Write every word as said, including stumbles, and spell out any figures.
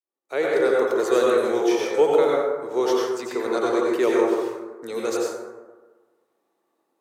Айдера по прозванию Волчье Око, вождь дикого народа Келлов, не удастся.